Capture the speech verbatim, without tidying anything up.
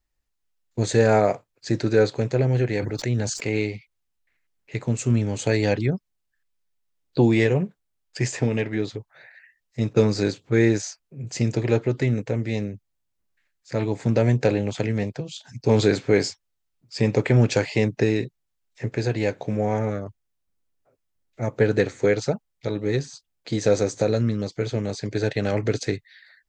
O sea, si tú te das cuenta, la mayoría de proteínas que, que consumimos a diario tuvieron sistema nervioso. Entonces, pues siento que la proteína también es algo fundamental en los alimentos. Entonces, pues siento que mucha gente empezaría como a, a perder fuerza, tal vez. Quizás hasta las mismas personas empezarían a volverse